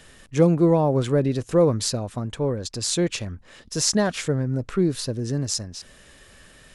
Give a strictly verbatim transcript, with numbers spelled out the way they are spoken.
Joam Garral was ready to throw himself on Torres to search him, to snatch from him the proofs of his innocence.